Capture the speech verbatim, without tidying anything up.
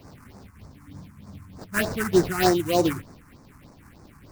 Custom Design Welding.